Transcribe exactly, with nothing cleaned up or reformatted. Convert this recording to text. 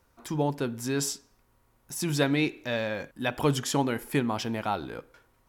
tout bon top dix si vous aimez euh, la production d'un film en général, là.